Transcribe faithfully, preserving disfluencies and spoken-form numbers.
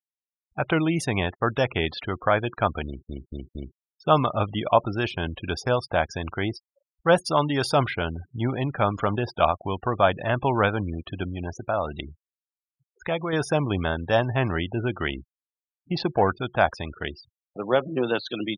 After leasing it for decades to a private company, some of the opposition to the sales tax increase rests on the assumption new income from this dock will provide ample revenue to the municipality. Skagway Assemblyman Dan Henry disagrees. He supports a tax increase. The revenue that's going to be